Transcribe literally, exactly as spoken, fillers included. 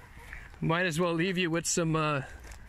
Might as well leave you with some uh,